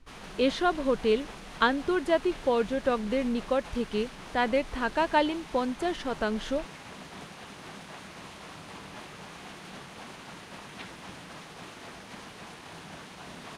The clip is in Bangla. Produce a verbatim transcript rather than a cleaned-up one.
এসব হোটেল আন্তর্জাতিক পর্যটকদের নিকট থেকে তাদের থাকাকালীন পঞ্চাশ শতাংশ